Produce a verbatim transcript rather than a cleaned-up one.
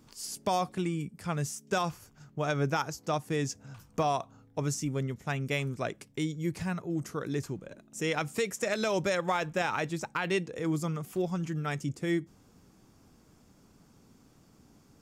sparkly kind of stuff, whatever that stuff is. But obviously when you're playing games, like, you can alter it a little bit. See, I've fixed it a little bit right there. I just added, it was on four hundred ninety-two.